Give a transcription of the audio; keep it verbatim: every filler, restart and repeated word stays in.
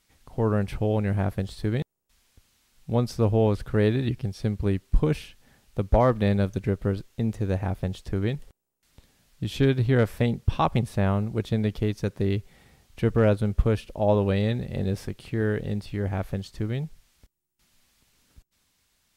quarter inch hole in your half inch tubing. Once the hole is created, you can simply push the barbed end of the drippers into the half inch tubing. You should hear a faint popping sound, which indicates that the dripper has been pushed all the way in and is secure into your half inch tubing.